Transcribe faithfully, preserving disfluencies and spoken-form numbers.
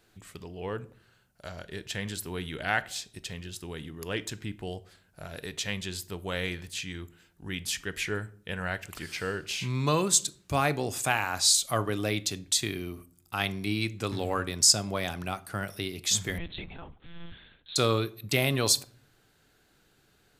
for the Lord. Uh, it changes the way you act. It changes the way you relate to people. Uh, it changes the way that you read Scripture, interact with your church. Most Bible fasts are related to, I need the mm-hmm. Lord in some way I'm not currently experiencing mm-hmm. Him. So Daniel's